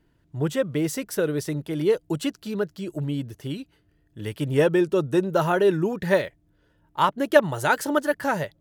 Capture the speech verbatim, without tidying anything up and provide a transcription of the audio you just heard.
मुझे basic servicing के लिए उचित कीमत की उम्मीद थी, लेकिन यह बिल तो दिन दहाड़े लूट है! आपने क्या मज़ाक समझ रखा है?